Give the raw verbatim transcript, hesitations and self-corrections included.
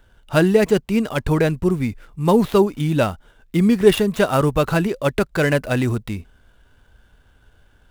हल्ल्याच्या तीन आठवड्यांपूर्वी मौसौईला इमिग्रेशनच्या आरोपाखाली अटक करण्यात आली होती.